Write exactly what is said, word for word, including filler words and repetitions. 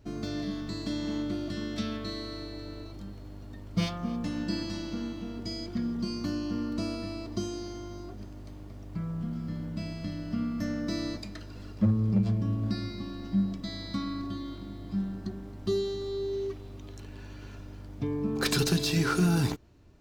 Кто-то тихо